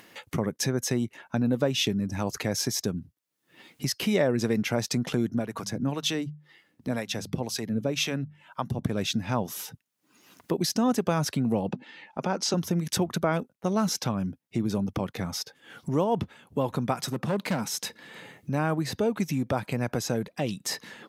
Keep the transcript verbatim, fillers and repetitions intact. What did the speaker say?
productivity and innovation in the healthcare system. His key areas of interest include medical technology, N H S policy and innovation, and population health. But we started by asking Rob about something we talked about the last time he was on the podcast. Rob, welcome back to the podcast. Now, we spoke with you back in episode eight,